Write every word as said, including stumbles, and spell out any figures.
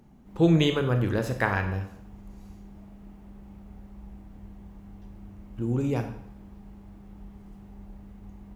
พรุ่งนี้มันวันหยุดราชการนะรู้หรือยัง